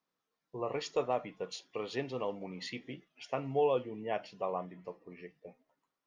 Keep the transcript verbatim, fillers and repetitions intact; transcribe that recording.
La resta d'hàbitats presents en el municipi estan molt allunyats de l'àmbit del projecte.